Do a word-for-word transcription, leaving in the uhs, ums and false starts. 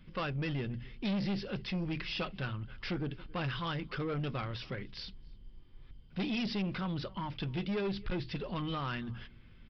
five million eases a two-week shutdown triggered by high coronavirus rates. The easing comes after videos posted online